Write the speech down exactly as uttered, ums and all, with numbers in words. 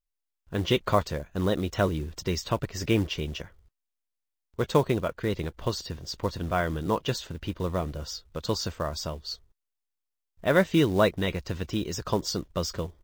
I'm Jake Carter, and let me tell you, today's topic is a game changer. We're talking about creating a positive and supportive environment not just for the people around us, but also for ourselves. Ever feel like negativity is a constant buzzkill?